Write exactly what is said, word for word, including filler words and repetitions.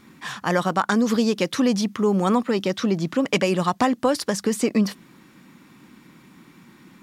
Alors, eh ben, un ouvrier qui a tous les diplômes ou un employé qui a tous les diplômes, eh ben, il n'aura pas le poste parce que c'est une